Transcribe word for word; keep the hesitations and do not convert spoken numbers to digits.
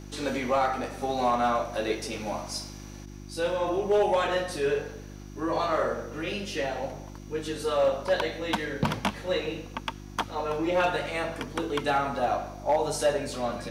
It's going to be rocking it full on out at eighteen watts. So uh, we'll roll right into it. We're on our green channel, which is uh, technically your clean. Um, and we have the amp completely downed out. All the settings are on